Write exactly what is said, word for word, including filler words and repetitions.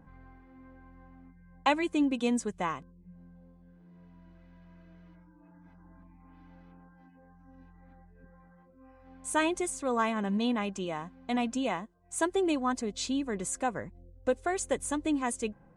Everything begins with that. Scientists rely on a main idea, an idea, something they want to achieve or discover, but first that something has to